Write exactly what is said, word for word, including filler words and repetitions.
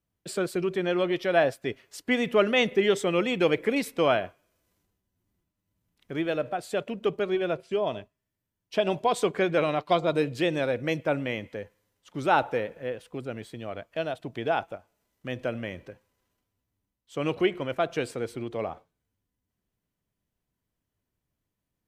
essere seduti nei luoghi celesti. Spiritualmente io sono lì dove Cristo è. Rivela, sia tutto per rivelazione. Cioè non posso credere a una cosa del genere mentalmente. Scusate, eh, scusami signore, è una stupidata mentalmente. Sono qui, come faccio a essere seduto là?